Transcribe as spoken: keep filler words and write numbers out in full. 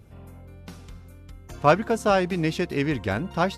Fabrika sahibi Neşet Evirgen, taş